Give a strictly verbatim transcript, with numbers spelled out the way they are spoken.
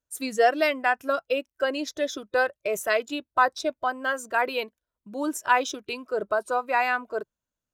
स्वित्झर्लंडांतलो एक कनिश्ट shooter SIG पांचशे पन्नास गाडयेन बुल्सआय शूटिंग करपाचो व्यायाम करता.